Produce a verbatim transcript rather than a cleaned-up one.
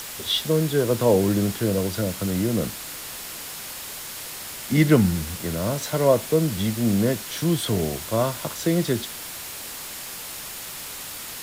실혼주의가 더 어울리는 표현이라고 생각하는 이유는 이름이나 살아왔던 미국 내 주소가 학생이 제출